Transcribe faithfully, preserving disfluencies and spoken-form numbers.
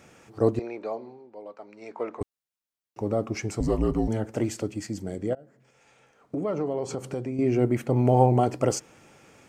Rodinný dom, bolo tam niekoľko škoda, tuším sa zhľadol nejak tristo tisíc v médiách. Uvažovalo sa vtedy, že by v tom mohol mať prst